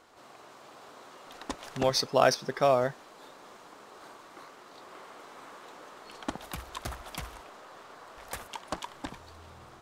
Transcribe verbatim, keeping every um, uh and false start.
More supplies for the car.